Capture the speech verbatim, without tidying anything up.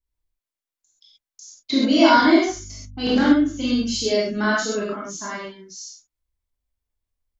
To be honest, I don't think she has much of a conscience.